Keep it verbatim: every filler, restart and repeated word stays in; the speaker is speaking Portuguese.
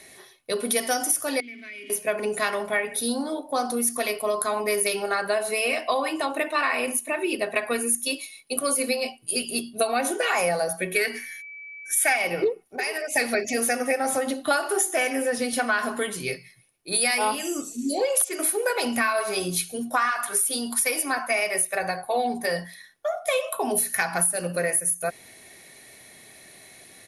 Eu podia tanto escolher levar eles para brincar num parquinho, quanto escolher colocar um desenho nada a ver, ou então preparar eles para a vida, para coisas que, inclusive, e, e vão ajudar elas, porque, sério, na educação infantil, você não tem noção de quantos tênis a gente amarra por dia. E aí, Nossa. no ensino fundamental, gente, com quatro, cinco, seis matérias para dar conta, não tem como ficar passando por essa situação.